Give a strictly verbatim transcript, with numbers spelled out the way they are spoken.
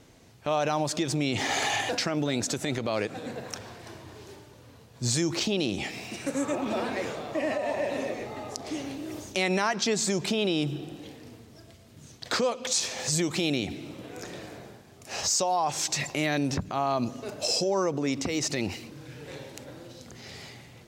Oh, it almost gives me tremblings to think about it. Zucchini. And not just zucchini, cooked zucchini. Soft and um, horribly tasting.